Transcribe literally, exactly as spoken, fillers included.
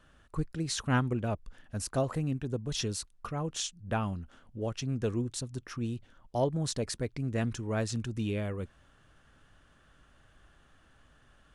quickly scrambled up and, skulking into the bushes, crouched down, watching the roots of the tree, almost expecting them to rise into the air.